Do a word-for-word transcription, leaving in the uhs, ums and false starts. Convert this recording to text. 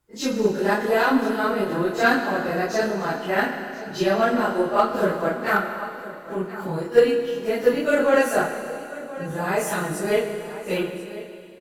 ताची भूक लागल्या म्हणून हांवें धवळच्यान हॉटेलाच्या रुमांतल्यान जेवण मागोवपाक धडपडटा, पूण खंय तरी कितें तरी गडबड आसा. पुराय सांजवेळ पेट